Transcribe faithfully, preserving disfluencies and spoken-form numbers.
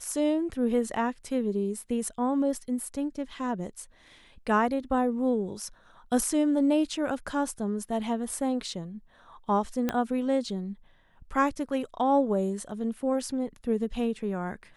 Soon, through his activities, these almost instinctive habits, guided by rules, assume the nature of customs that have a sanction, often of religion, practically always of enforcement through the patriarch.